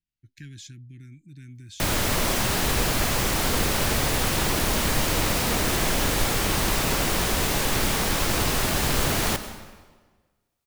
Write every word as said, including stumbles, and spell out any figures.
Kevesebb a rendes.